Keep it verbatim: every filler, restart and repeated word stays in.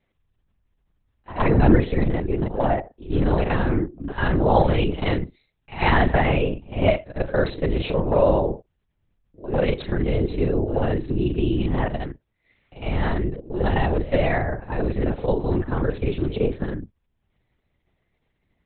I understand that in what, you know, I'm, I'm rolling, and as I hit the first initial roll, what it turned into was me being in heaven. And when I was there, I was in a full-blown conversation with Jason.